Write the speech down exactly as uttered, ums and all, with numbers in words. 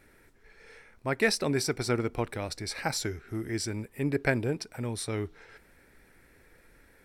My guest on this episode of the podcast is Hasu, who is an independent and also